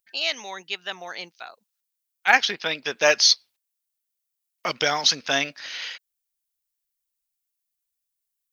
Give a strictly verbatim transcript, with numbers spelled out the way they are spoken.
pan more and give them more info. I actually think that that's a balancing thing.